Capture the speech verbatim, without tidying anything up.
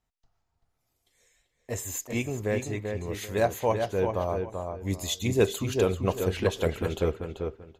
Es ist gegenwärtig nur schwer vorstellbar, wie sich dieser Zustand noch verschlechtern könnte.